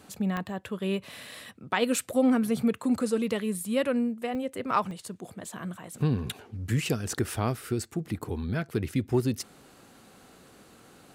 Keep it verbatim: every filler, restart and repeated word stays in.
Aminata Touré beigesprungen, haben sich mit Kuhnke solidarisiert und werden jetzt eben auch nicht zur Buchmesse anreisen. Hm, Bücher als Gefahr fürs Publikum. Merkwürdig, wie positioniert